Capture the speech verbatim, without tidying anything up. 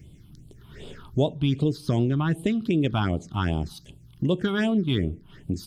"What Beatles song am I thinking about?" I asked. "Look around you and